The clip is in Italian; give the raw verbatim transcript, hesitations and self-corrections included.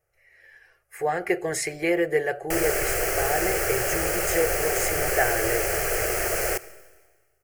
Fu anche consigliere della curia episcopale e giudice prossinodale.